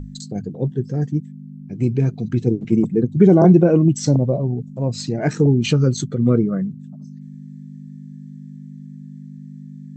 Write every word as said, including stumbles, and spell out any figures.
بتاعت الابل بتاعتي هجيب بيها الكمبيوتر الجديد، لان الكمبيوتر اللي عندي بقى له مية سنه بقى وخلاص، يعني اخره يشغل سوبر ماريو يعني.